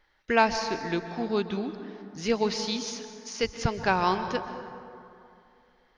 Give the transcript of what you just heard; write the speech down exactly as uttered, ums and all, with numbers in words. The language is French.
Place Le Courredou, zéro six, sept cent quarante